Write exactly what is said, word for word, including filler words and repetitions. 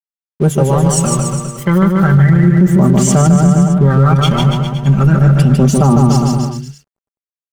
With Alonso, Ferrer primarily performed Sun, Guaracha, and other up-tempo songs.